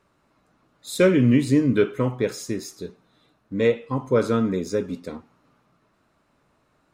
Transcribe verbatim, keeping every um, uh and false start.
Seule une usine de plomb persiste, mais empoisonne les habitants.